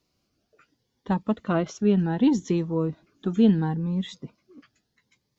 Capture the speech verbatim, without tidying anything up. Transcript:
Tāpat kā es vienmēr izdzīvoju, tu vienmēr mirsti.